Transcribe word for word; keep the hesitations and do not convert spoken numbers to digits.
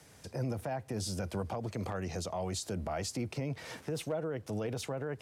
And the fact is, is that the Republican Party has always stood by Steve King. This rhetoric, the latest rhetoric,